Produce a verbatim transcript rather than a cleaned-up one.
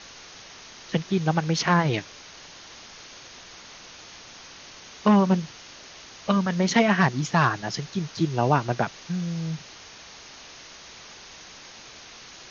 ฉันกินแล้วมันไม่ใช่อ่ะเออมันเออมันไม่ใช่อาหารอีสานนะฉันกินกินแล้วอ่ะมันแบบอืม